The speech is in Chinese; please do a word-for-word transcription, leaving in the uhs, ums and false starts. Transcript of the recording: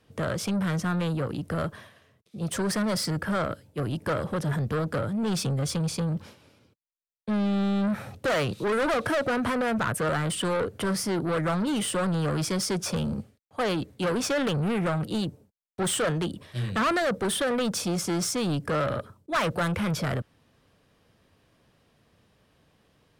的星盘上面有一个你出生的时刻有一个或者很多个逆行的星星，嗯，对，我如果客观判断法则来说，就是我容易说你有一些事情会有一些领域容易不顺利，嗯，然后那个不顺利其实是一个外观看起来的，